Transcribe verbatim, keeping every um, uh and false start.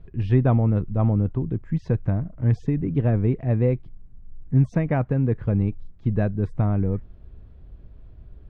j'ai dans mon, dans mon auto depuis ce temps un C D gravé avec une cinquantaine de chroniques qui datent de ce temps-là.